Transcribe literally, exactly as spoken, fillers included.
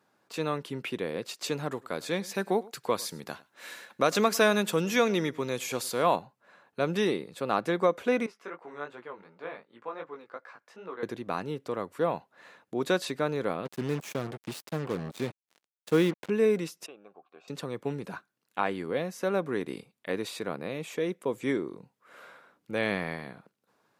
찐원 김필의 지친 하루까지 세 곡 듣고 왔습니다. 마지막 사연은 전주영님이 보내주셨어요. 람디, 전 아들과 플레이리스트를 공유한 적이 없는데 이번에 보니까 같은 노래들이 많이 있더라고요. 모자지간이라 듣는 취향도 비슷한 건지 저희 플레이리스트에 있는 곡들 신청해봅니다. 아이유의 Celebrity, 에드시런의 Shape of You. 네,